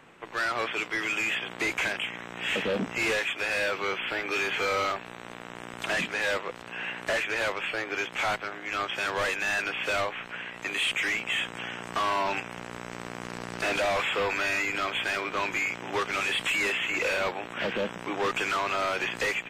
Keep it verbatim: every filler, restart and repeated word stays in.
a ground hustle to be released is Big Country. Okay. He actually have a single that's uh actually have a, actually have a single that's popping, you know what I'm saying, right now in the South, in the streets. Um and also, man, you know what I'm saying, we're gonna be working on this T S C album. Okay. We're working on uh this X